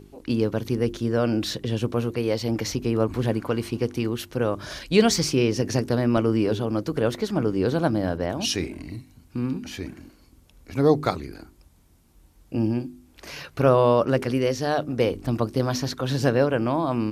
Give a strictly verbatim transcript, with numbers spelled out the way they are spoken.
i a partir d'aquí, doncs, jo suposo que hi ha gent que sí que hi vol posar-hi qualificatius, però jo no sé si és exactament melodiosa o no. Tu creus que és melodiosa la meva veu? Sí, mm? sí. És una veu càlida. Mm-hmm. Però la calidesa, bé, tampoc té masses coses a veure, no?, amb,